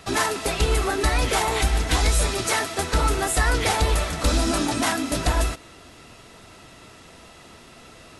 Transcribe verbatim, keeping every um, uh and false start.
なんて言わないで晴れすぎちゃったこんなサンデーこのままなんでだ